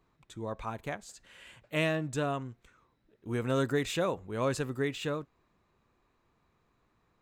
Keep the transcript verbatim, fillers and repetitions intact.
to our podcast. And um, we have another great show. We always have a great show.